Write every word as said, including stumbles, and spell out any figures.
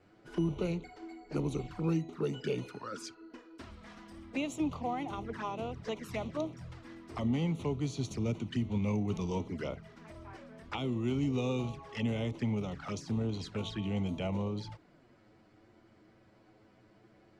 food bank. That was a great, great day for us. We have some corn, avocado, like a sample. Our main focus is to let the people know we're the local guy. I really love interacting with our customers, especially during the demos.